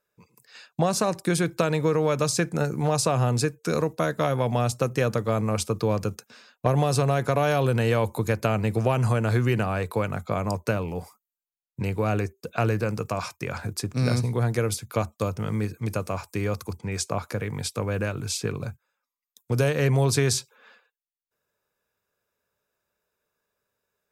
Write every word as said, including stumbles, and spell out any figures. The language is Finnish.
Masalt kysyttää niin kuin ruveta, sitten Masahan sitten rupeaa kaivamaan sitä tietokannoista tuolta, että varmaan se on aika rajallinen joukko, ketä on niin kuin vanhoina hyvinä aikoinakaan otellut niin kuin älyt, älytöntä tahtia. Että sitten mm. pitäisi niin kuin ihan kerrallisesti katsoa, että mitä tahtia jotkut niistä ahkerimmista on vedellyt silleen. Mutta ei, ei mulla siis